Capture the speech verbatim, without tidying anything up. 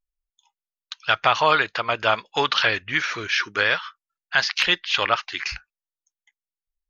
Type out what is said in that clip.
La parole est à Madame Audrey Dufeu Schubert, inscrite sur l'article.